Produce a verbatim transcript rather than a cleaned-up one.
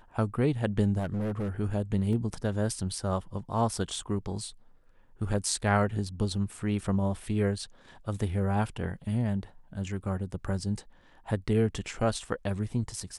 How great had been that murderer who had been able to divest himself of all such scruples, who had scoured his bosom free from all fears of the hereafter, and, as regarded the present, had dared to trust for everything to success.